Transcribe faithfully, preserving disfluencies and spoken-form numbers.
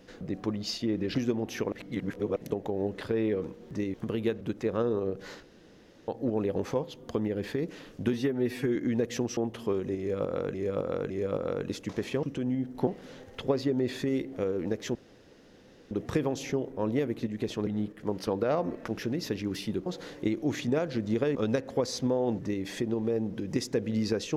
des policiers, des juges de monture. Donc on crée des brigades de terrain où on les renforce, premier effet. Deuxième effet, une action contre les, euh, les, euh, les, euh, les stupéfiants, soutenus con. Troisième effet, euh, une action de prévention en lien avec l'éducation uniquement de gendarmes. Fonctionner, il s'agit aussi de... Et au final, je dirais, un accroissement des phénomènes de déstabilisation